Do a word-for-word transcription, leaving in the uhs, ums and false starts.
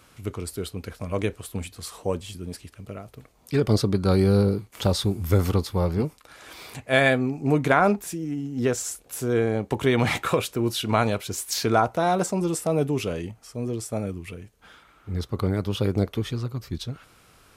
wykorzystujesz tą technologię, po prostu musi to schłodzić do niskich temperatur. Ile pan sobie daje czasu we Wrocławiu? E, mój grant jest, e, pokryje moje koszty utrzymania przez trzy lata, ale sądzę, że zostanę dłużej. Sądzę, że zostanę dłużej. Niespokojnie, a dusza jednak tu się zakotwiczy?